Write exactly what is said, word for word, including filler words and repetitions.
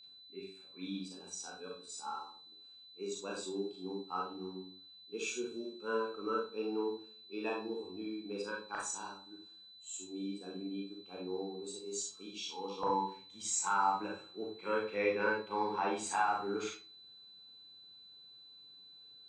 les fruits à la saveur de sable, les oiseaux qui n'ont pas de nom, les chevaux peints comme un pennon, et l'amour nu mais incassable, soumise à l'unique canon de cet esprit changeant qui sable au quinquet d'un temps haïssable.